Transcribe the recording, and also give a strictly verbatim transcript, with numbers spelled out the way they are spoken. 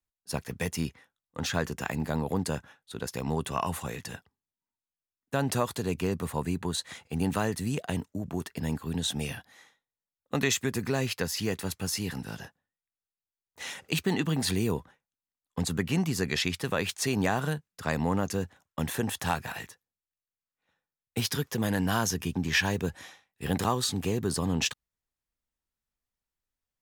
sagte Betty und schaltete einen Gang runter, sodass der Motor aufheulte. Dann tauchte der gelbe V W-Bus in den Wald wie ein U-Boot in ein grünes Meer. Und ich spürte gleich, dass hier etwas passieren würde. Ich bin übrigens Leo. Und zu Beginn dieser Geschichte war ich zehn Jahre, drei Monate und fünf Tage alt. Ich drückte meine Nase gegen die Scheibe, während draußen gelbe Sonnenstrahlen